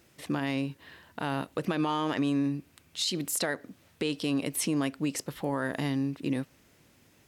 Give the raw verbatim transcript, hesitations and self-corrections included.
With my, uh, with my mom, I mean, she would start baking, it seemed like weeks before, and, you know,